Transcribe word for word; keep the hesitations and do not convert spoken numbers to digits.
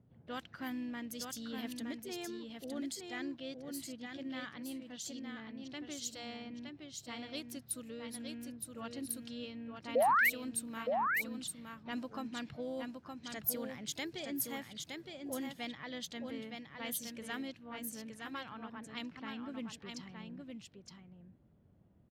Dort kann man sich Dort die Hefte mitnehmen die Hefte und mitnehmen. Dann gilt es für die Kinder an den verschiedenen Stempelstellen, Stempelstellen kleine Rätsel zu lösen, Rätsel zu dorthin lösen, zu gehen, dort eine Aktion zu machen und zu machen. Dann bekommt man pro dann bekommt man Station pro einen Stempel ins Heft. Stempel ins und Heft. wenn alle Stempel und wenn alle fleißig gesammelt worden sind, kann man auch noch an einem kleinen Gewinnspiel teilnehmen.